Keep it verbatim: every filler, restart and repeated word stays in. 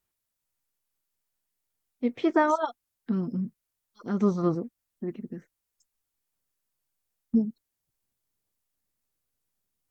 え、ピザは、うんうん。あ、どうぞどうぞ。続けてください。うん。